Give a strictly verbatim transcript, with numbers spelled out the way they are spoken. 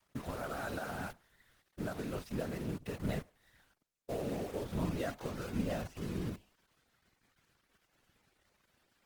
mejorará la, la velocidad del internet o, o son ya cosas mías y